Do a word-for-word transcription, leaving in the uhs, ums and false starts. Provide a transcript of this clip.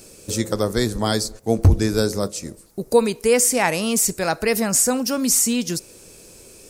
agir cada vez mais com o poder legislativo. O Comitê Cearense pela Prevenção de Homicídios